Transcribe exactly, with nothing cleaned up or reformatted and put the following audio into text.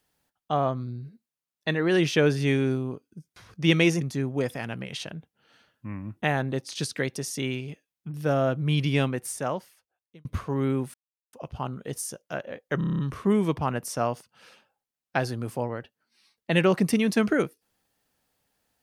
Um, and it really shows you the amazing do with animation. Mm. And it's just great to see the medium itself improve upon its uh, improve upon itself as we move forward, and it'll continue to improve.